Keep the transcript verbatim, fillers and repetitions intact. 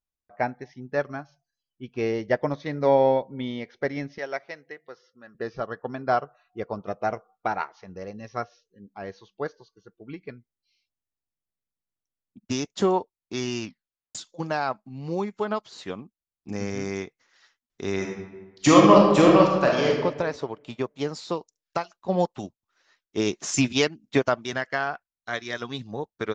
vacantes internas y que ya conociendo mi experiencia la gente, pues me empieza a recomendar y a contratar para ascender en esas, en, a esos puestos que se publiquen. De hecho, eh, es una muy buena opción. Eh, eh, yo, no, yo no estaría en contra de eso porque yo pienso tal como tú. Eh, si bien yo también acá haría lo mismo, pero